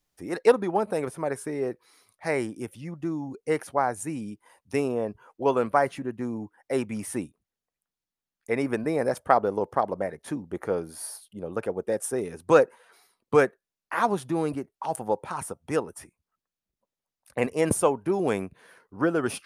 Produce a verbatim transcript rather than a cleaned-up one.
See, it, it'll be one thing if somebody said, "Hey, if you do X Y Z, then we'll invite you to do A B C." And even then, that's probably a little problematic too, because you know, look at what that says. But but I was doing it off of a possibility, and in so doing, really